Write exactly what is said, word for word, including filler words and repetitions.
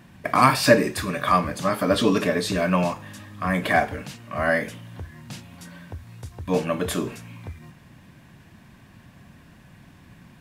I said it too in the comments. Matter of fact, let's go look at it. See, I know I ain't capping. All right. Boom, number two.